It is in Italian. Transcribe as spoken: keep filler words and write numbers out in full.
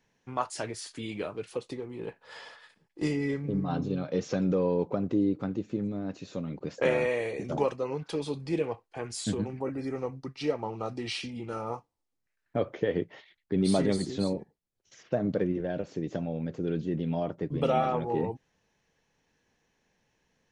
Mazza che sfiga, per farti capire. Ehm, Immagino, essendo quanti, quanti film ci sono in questa, eh, questa- guarda, non te lo so dire, ma penso, non Mhm. voglio dire una bugia, ma una decina. Ok, quindi Sì, immagino che ci sì, sì. sono sempre diverse, diciamo, metodologie di morte, quindi immagino che Bravo.